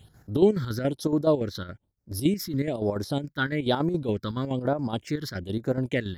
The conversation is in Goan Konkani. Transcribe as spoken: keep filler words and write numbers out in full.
दोन हजार चवदा वर्सा झी सिने अॅवॉर्ड्सांत ताणें यामी गौतमा वांगडा माचयेर सादरीकरण केल्लें.